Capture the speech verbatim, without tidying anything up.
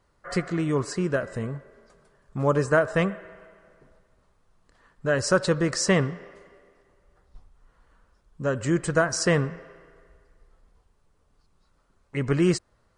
Practically you'll see that thing. And what is that thing? That is such a big sin that due to that sin, Iblis